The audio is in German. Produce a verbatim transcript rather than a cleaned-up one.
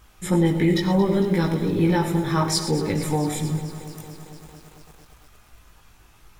von der Bildhauerin Gabriela von Habsburg entworfen.